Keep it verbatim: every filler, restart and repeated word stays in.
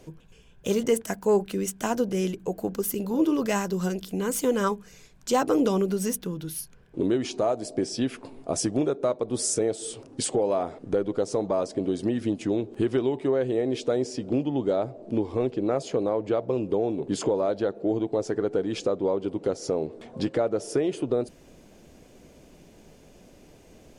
Ele destacou que o estado dele ocupa o segundo lugar do ranking nacional de abandono dos estudos. No meu estado específico, a segunda etapa do censo escolar da educação básica em dois mil e vinte e um revelou que o R N está em segundo lugar no ranking nacional de abandono escolar, de acordo com a Secretaria Estadual de Educação. De cada cem estudantes